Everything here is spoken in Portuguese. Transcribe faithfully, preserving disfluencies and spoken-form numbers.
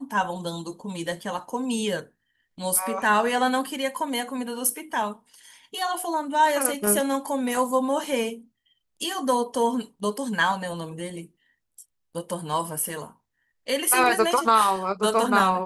estavam dando comida que ela comia no hospital e ela não queria comer a comida do hospital. E ela falando, ah, eu sei que se eu não comer eu vou morrer. E o doutor, doutor Nau, né, o nome dele? Doutor Nova, sei lá. Ele Ah, é doutor simplesmente. Não, é o doutor doutor Nau. Não.